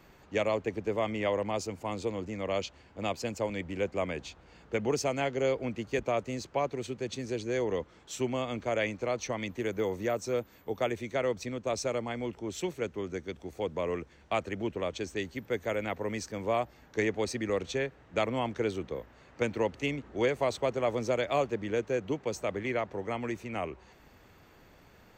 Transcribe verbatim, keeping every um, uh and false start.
iar alte câteva mii au rămas în fanzonul din oraș în absența unui bilet la meci. Pe bursa neagră, un tichet a atins patru sute cincizeci de euro, sumă în care a intrat și o amintire de o viață, o calificare obținută aseară mai mult cu sufletul decât cu fotbalul, atributul acestei echipe care ne-a promis cândva că e posibil orice, dar nu am crezut-o. Pentru optimi, UEFA scoate la vânzare alte bilete după stabilirea programului final.